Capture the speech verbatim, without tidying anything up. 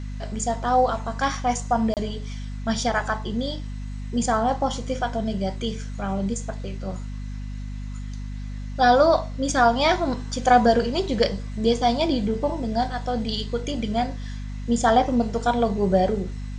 bisa tahu apakah respon dari masyarakat ini misalnya positif atau negatif, kurang lebih seperti itu. Lalu misalnya citra baru ini juga biasanya didukung dengan atau diikuti dengan misalnya pembentukan logo baru.